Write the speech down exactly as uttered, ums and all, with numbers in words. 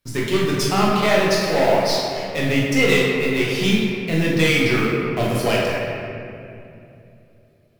is to give the Tomcat its claws, and they did it in the heat and the danger of the flight deck.